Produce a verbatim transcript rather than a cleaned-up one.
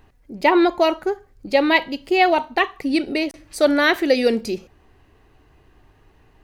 jamma korka jamaɗɗi kewat dakka yimɓe so naafila yonti